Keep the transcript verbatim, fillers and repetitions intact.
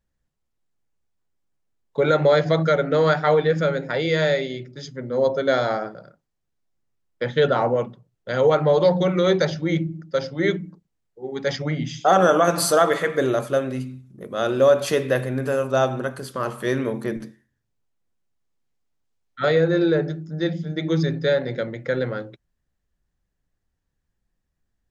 كل ما هو يفكر إن هو يحاول يفهم الحقيقة يكتشف إن هو طلع في خدعة برضه. هو الموضوع كله إيه؟ تشويق تشويق وتشويش. انا الواحد الصراحه بيحب الافلام دي، يبقى اللي هو تشدك ان انت تفضل قاعد مركز مع الفيلم وكده. اه، هي دي ال- دي دي دي الجزء التاني كان بيتكلم عن